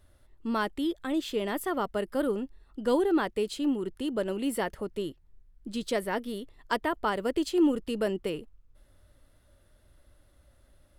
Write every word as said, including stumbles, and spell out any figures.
माती आणि शेणाचा वापर करून गौर मातेची मूर्ती बनवली जात होती, जिच्या जागी आता पार्वतीची मूर्ती बनते.